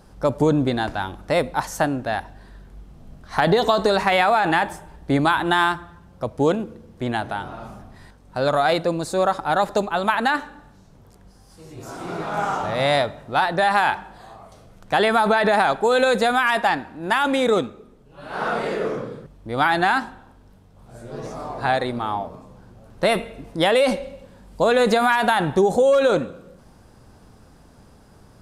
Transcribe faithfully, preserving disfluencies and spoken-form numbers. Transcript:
kebun binatang. Taib, ahsanta. Hadiqatul hayawanat bimakna kebun binatang. Hal ra'aitum surah araftum al-makna? Taib, ba'daha. Kalimah ba'daha, qulu jama'atan namirun. Namirun. Bimakna harimau. Taib, yalih qulu jama'atan dukhulun.